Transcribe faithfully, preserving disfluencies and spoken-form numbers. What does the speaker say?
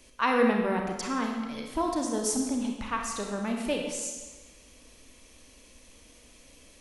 I remember at the time, it felt as though something had passed over my face.